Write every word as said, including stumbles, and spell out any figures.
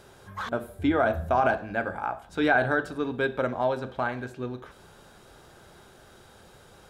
A fear I thought I'd never have. So yeah, it hurts a little bit, but I'm always applying this little